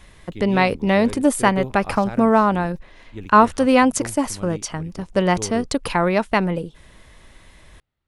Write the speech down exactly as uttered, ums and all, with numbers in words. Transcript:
had been made known to the Senate by Count Morano after the unsuccessful attempt of the latter to carry off Emily.